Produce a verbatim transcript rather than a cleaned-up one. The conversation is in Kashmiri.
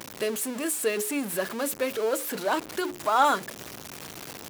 तम सन्दिस सरसी जख्मस पेट ओस रत पाक।